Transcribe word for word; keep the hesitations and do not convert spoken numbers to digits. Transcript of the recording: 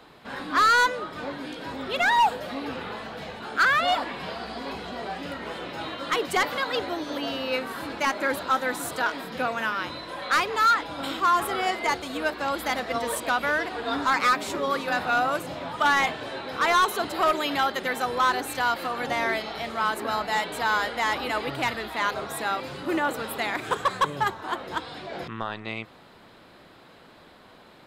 Um, you know, I, I definitely believe that there's other stuff going on. I'm not positive that the U F Os that have been discovered are actual U F Os, but I also totally know that there's a lot of stuff over there in, in Roswell that, uh, that, you know, we can't even fathom, so who knows what's there. My name